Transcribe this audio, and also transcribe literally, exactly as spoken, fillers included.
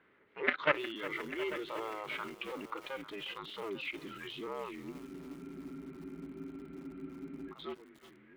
Mercredi, aujourd'hui, un chanteur du côté des chansons issues des régions.